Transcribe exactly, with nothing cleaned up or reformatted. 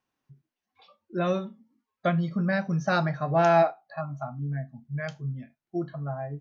แล้วตอนนี้คุณแม่คุณทราบไหมครับว่าทางสามีใหม่ของคุณแม่คุณเนี่ยพูดทำร้าย